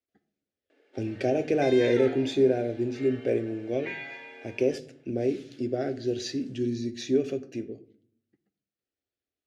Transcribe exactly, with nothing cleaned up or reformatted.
Encara que l'àrea era considerada dins l'Imperi Mongol, aquest mai hi va exercir jurisdicció efectiva.